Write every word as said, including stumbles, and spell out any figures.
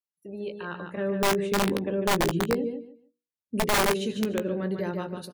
a okrajovou všemu okrajové žíže, kde všechno dohromady dává prostě